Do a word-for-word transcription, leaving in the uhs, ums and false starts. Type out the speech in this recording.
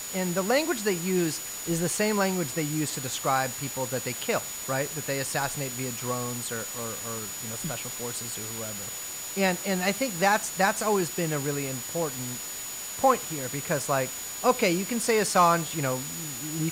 And the language they use is the same language they use to describe people that they kill, right? That they assassinate via drones or, or, or you know, special forces or whoever. And and I think that's that's always been a really important point here, because, like, okay, you can say Assange, you know,